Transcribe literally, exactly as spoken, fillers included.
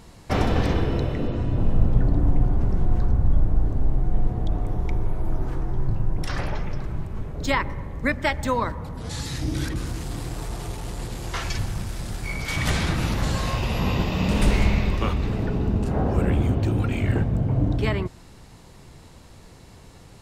Jack, rip that door. Huh. What are you doing here? Getting...